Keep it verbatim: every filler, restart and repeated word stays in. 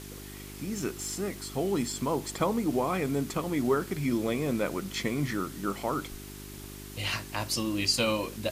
He's at six. Holy smokes. Tell me why, and then tell me where could he land that would change your, your heart. Yeah, absolutely. So the